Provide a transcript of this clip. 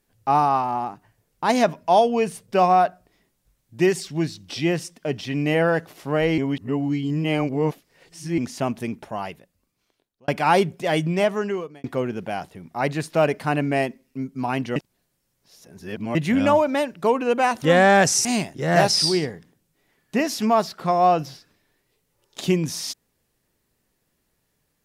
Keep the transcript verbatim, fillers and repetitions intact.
Uh, I have always thought this was just a generic phrase. It was really now seeing something private. Like, I, I never knew it meant go to the bathroom. I just thought it kind of meant mind your... Did you yeah. know it meant go to the bathroom? Yes. Man, yes. That's weird. This must cause... Cons-